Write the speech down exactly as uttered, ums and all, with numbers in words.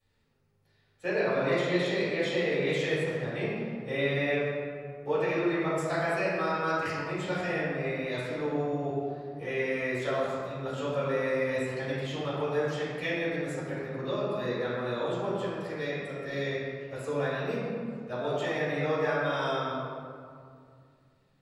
בסדר, אבל יש, יש, יש, יש שחקנים. בואו תגידו לי במשחק הזה, מה, מה התכנונים שלכם? אפילו אפשר לחשוב על שחקני קישור מהפועל שכן יודעים לספק נקודות, וגם אושבולט שמתחיל קצת לחזור לעניינים, למרות שאני לא יודע מה...